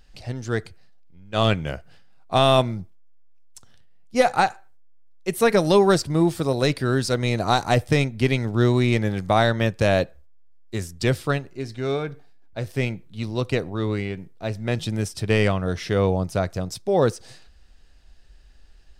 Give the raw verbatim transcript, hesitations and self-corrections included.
Kendrick Nunn. Um, yeah, I, it's like a low-risk move for the Lakers. I mean, I, I think getting Rui in an environment that is different is good. I think you look at Rui, and I mentioned this today on our show on Sacktown Sports.